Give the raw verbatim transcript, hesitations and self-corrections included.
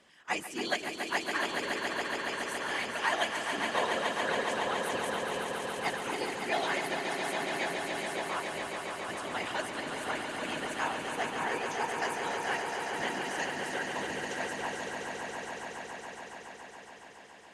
I see like I like I like signs. I like to see my goal a little further because I want to see something. And I didn't realize that there was something there was going to go on until my husband was like pointing this out. He's like, "Why are you trespassing all the time?" And then he decided to start calling me the trespasser.